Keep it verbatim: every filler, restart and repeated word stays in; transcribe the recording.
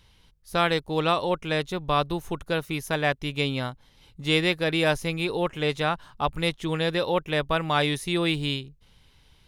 साढ़े कोला होटलै चा बाद्धू फुटकर फीसां लैतियां गेइयां जेह्दे करी असें गी होटलै चा अपने चुने दे होटलै पर मायूसी होई ही।